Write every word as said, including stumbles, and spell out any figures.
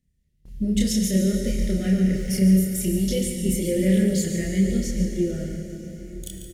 Muchos sacerdotes tomaron profesiones civiles y celebraron los sacramentos en privado.